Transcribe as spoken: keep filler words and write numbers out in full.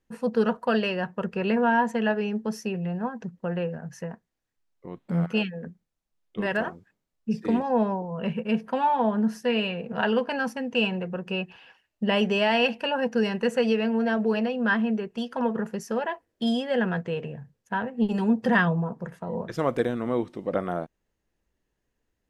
futuros colegas, porque les vas a hacer la vida imposible, ¿no? A tus colegas, o sea, Total, entiendo, ¿verdad? total. Es Sí, como, es, es como, no sé, algo que no se entiende, porque la idea es que los estudiantes se lleven una buena imagen de ti como profesora y de la materia, ¿sabes? Y no un trauma, por favor. esa materia no me gustó para nada.